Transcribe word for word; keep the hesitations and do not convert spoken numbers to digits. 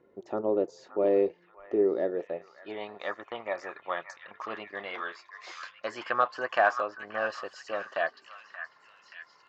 A tunnel its way through everything. Eating everything as it went, including your neighbors. As you come up to the castle, you notice it's still intact.